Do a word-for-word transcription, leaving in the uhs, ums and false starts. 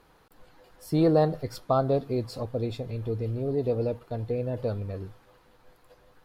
SeaLand expanded its operation into the newly developed container terminal.